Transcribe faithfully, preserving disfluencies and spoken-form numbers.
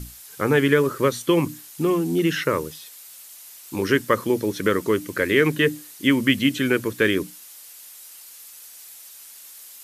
Она виляла хвостом, но не решалась. Мужик похлопал себя рукой по коленке и убедительно повторил: